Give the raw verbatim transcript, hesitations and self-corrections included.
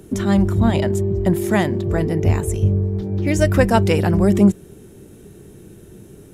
time client and friend Brendan Dassey. Here's a quick update on where things